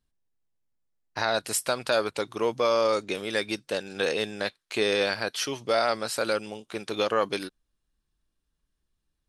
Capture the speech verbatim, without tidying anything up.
هتستمتع بتجربة جميلة جدا، لأنك هتشوف بقى مثلا ممكن تجرب